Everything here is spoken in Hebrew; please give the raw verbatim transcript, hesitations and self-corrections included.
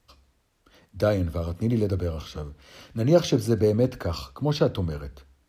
די, ענבר, תני לי לדבר עכשיו. נניח שזה באמת כך, כמו שאת אומרת.